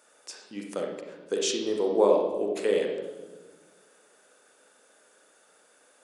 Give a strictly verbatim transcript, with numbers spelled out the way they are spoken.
You think that she never will or can.